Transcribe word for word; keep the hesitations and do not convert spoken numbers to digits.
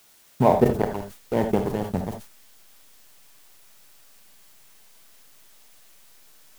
No, tienes que hacer. Tienes tiempo, tienes tiempo.